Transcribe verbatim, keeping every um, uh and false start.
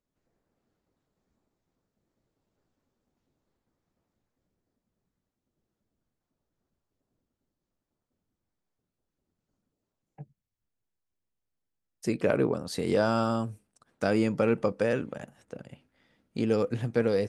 Sí, claro, y bueno, si ella está bien para el papel, bueno, está bien. Y lo, pero es